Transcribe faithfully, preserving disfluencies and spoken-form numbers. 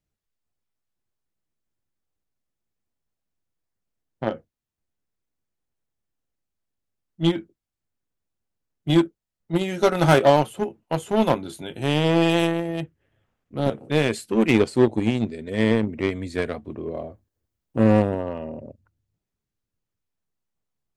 はい。ミュ、ミュ、ミュージカルの、はい。あ、そう、あ、そうなんですね。へえ。まあね、ストーリーがすごくいいんでね、レイ・ミゼラブルは。うーん。